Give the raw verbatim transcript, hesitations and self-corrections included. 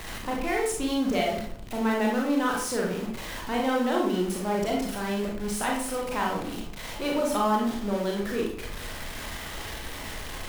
My parents being dead, and my memory not serving, I know no means of identifying the precise locality. It was on Nolan Creek.